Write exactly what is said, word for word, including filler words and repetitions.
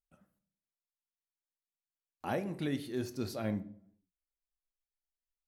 Eigentlich ist es ein